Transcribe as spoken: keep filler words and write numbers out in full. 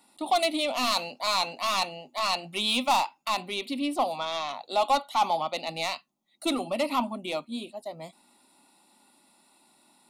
ทุกคนในทีมอ่านอ่านอ่านอ่านบรีฟอ่ะอ่านบรีฟที่พี่ส่งมาแล้วก็ทำออกมาเป็นอันเนี้ยคือหนูไม่ได้ทำคนเดียวพี่เข้าใจไหม